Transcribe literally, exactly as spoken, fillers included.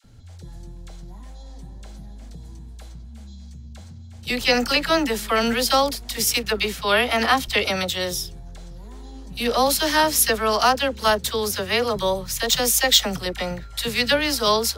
You can click on the front result to see the before and after images. You also have several other plot tools available, such as section clipping. To view the results,